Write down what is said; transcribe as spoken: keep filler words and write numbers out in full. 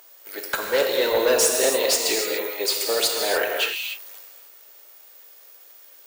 with comedian Les Dennis during his first marriage.